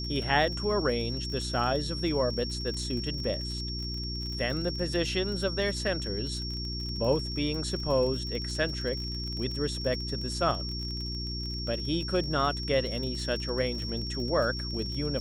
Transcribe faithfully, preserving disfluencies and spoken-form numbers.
He had to arrange the size of the orbits that suited best, then the positions of their centers, both being supposed eccentric with respect to the Sun. But he could not get any such arrangement to work with uniform